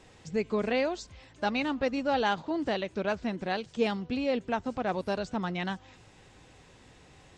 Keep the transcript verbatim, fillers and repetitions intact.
de Correos también han pedido a la Junta Electoral Central que amplíe el plazo para votar hasta mañana